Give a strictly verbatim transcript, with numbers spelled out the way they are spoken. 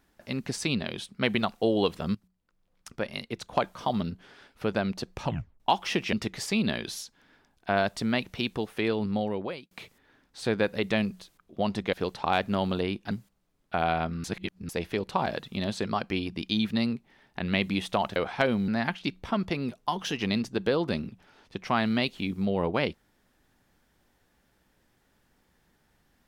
In casinos, maybe not all of them, but it's quite common for them to pump yeah. oxygen to casinos uh, to make people feel more awake so that they don't want to go feel tired normally and um, so they feel tired. You know, so it might be the evening and maybe you start to go home and they're actually pumping oxygen into the building to try and make you more awake.